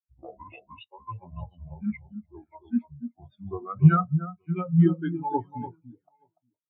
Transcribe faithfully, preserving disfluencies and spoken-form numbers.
Ciudadanía y biotecnología.